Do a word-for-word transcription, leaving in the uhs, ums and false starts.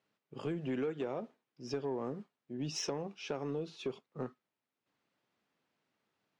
Rue du Loyat, zéro un, huit cents Charnoz-sur-Ain